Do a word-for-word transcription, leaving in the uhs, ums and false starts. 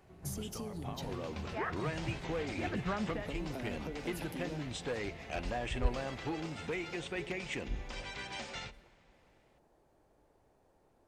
Star power of Randy Quaid from Kingpin, Independence Day, and National Lampoon's Vegas Vacation.